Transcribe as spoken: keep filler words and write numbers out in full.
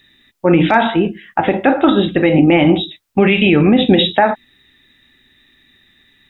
Bonifaci, afectat pels esdeveniments, moriria un mes més tard.